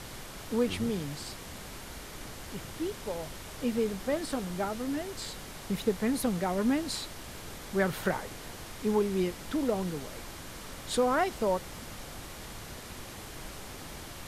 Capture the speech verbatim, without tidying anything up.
which mm-hmm. means if people, if it depends on governments, if it depends on governments, we are fried. It will be too long away. So I thought